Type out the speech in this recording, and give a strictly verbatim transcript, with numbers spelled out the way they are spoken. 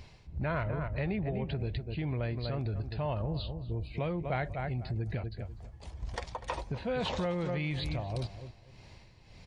Now, any water that accumulates under the tiles will flow back into the gutter. The first row of eaves tiles